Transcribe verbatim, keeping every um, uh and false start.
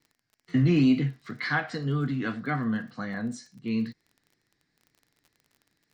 The need for continuity of government plans gained